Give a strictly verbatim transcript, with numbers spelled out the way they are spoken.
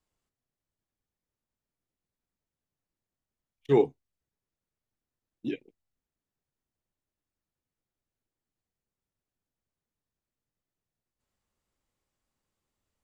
Sure. Yeah.